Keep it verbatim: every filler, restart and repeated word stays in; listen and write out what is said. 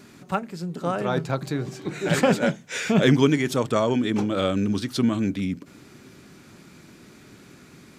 Punk sind drei. Drei Takte. Im Grunde geht es auch darum, eben äh, eine Musik zu machen, die